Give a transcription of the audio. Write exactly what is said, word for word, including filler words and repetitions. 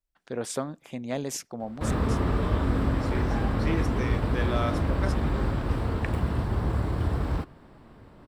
pero son geniales como músicos. Sí, sí, sí, este, de las pocas